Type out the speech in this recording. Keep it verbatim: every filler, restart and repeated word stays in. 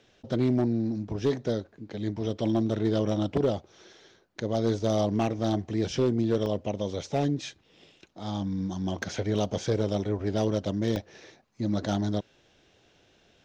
Tenim un, un projecte que li hem posat el nom de Ridaura Natura, que va des del marc d'ampliació i millora del Parc dels Estanys, amb, amb el que seria la passera del riu Ridaura també, i amb l'acabament del